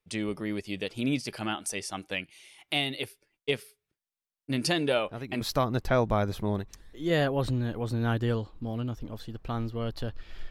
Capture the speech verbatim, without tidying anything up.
do agree with you that he needs to come out and say something. And if if Nintendo, I think it was starting to tell by this morning. Yeah, it wasn't it wasn't an ideal morning. I think obviously the plans were to